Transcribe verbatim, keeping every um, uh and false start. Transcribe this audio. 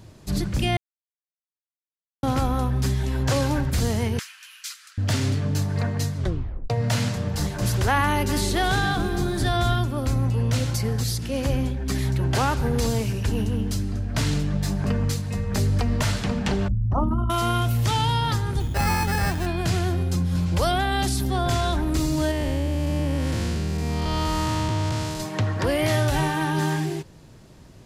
Like the show's over, but we're too scared to walk away. All for the better, worse for the worse. Will I